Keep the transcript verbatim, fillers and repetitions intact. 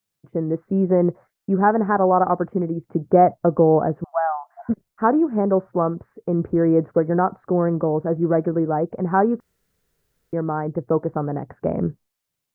this season. You haven't had a lot of opportunities to get a goal as well. How do you handle slumps in periods where you're not scoring goals as you regularly like, and how do you your mind to focus on the next game?